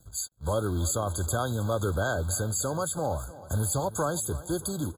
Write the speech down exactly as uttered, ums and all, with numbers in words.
buttery soft Italian leather bags, and so much more. And it's all priced at fifty to